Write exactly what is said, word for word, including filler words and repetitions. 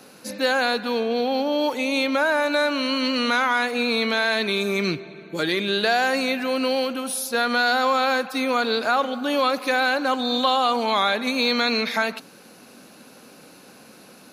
ازدادوا إيمانا مع إيمانهم ولله جنود السماوات والأرض وكان الله عليما حكيما.